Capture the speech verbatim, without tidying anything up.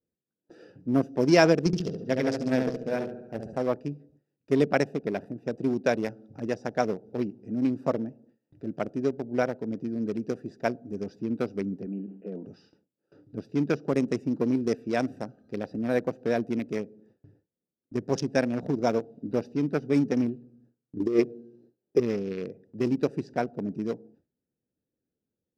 Nos podía haber dicho, ya que la señora Cospedal ha estado aquí, ¿qué le parece que la agencia tributaria haya sacado hoy en un informe que el Partido Popular ha cometido un delito fiscal de doscientos veinte mil euros? doscientos cuarenta y cinco mil de fianza que la señora de Cospedal tiene que depositar en el juzgado, doscientos veinte mil de eh, delito fiscal cometido